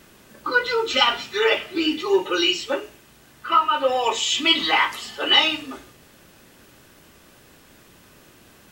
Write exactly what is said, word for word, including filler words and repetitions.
Could you chaps direct me to a policeman? Commodore Schmidlap's the name.